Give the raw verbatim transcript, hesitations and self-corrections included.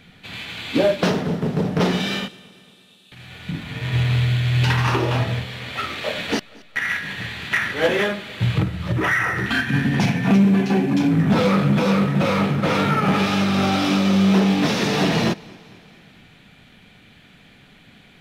Yes. Ready him?